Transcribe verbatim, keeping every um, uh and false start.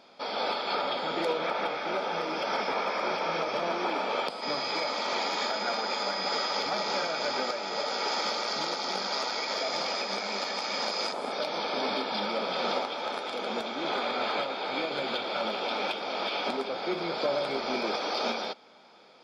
Последние слова не были.